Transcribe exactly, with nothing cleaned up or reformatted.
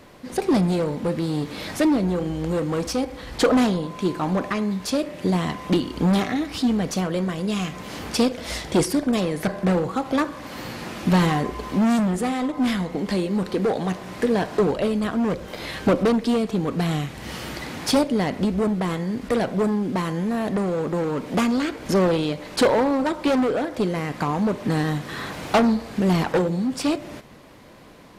Rất là nhiều, bởi vì rất là nhiều người mới chết. Chỗ này thì có một anh chết là bị ngã khi mà trèo lên mái nhà, chết thì suốt ngày dập đầu khóc lóc, và nhìn ra lúc nào cũng thấy một cái bộ mặt tức là ủ ê não nuột. Một bên kia thì một bà chết là đi buôn bán, tức là buôn bán đồ đồ đan lát. Rồi chỗ góc kia nữa thì là có một ông là ốm chết.